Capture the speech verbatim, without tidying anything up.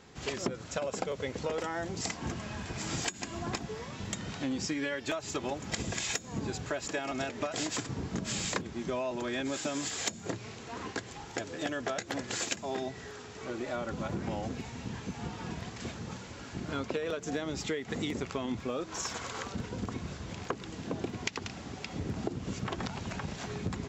These are the telescoping float arms. And you see they're adjustable. Just press down on that button. You can go all the way in with them. You have the inner button hole or the outer button hole. Okay, let's demonstrate the Ethafoam floats.